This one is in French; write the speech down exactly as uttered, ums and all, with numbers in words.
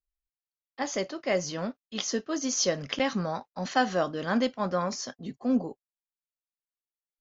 À cette occasion, il se positionne clairement en faveur de l'indépendance du Congo.